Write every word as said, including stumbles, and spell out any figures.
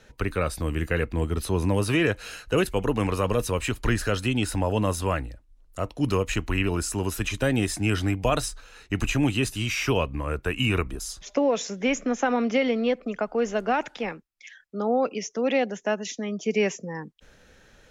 прекрасного, великолепного, грациозного зверя, давайте попробуем разобраться вообще в происхождении самого названия. Откуда вообще появилось словосочетание «снежный барс» и почему есть еще одно, это ирбис? Что ж, здесь на самом деле нет никакой загадки, но история достаточно интересная.